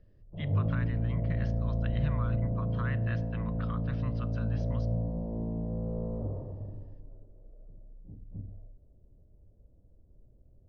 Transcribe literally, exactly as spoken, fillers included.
Die Partei Die Linke ist aus der ehemaligen Partei des demokratischen Sozialismus